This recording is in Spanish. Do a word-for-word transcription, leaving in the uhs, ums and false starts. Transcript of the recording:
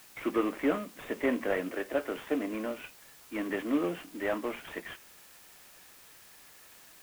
Su producción se centra en retratos femeninos y en desnudos de ambos sexos.